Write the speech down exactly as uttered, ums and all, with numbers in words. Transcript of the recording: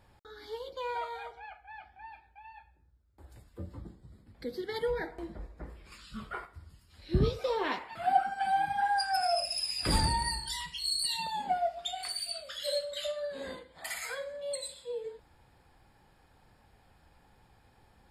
Oh, hey, Dad. Go to the back door. Who is that?